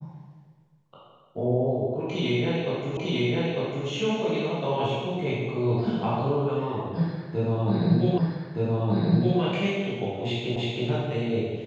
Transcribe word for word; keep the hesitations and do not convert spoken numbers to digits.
어 그렇게 얘기하니까 좀 쉬워 보이긴 하다. 시폰 케이크. 아 그러면 내가 무궁 내가 무궁화 케이크도 먹고 싶긴 한데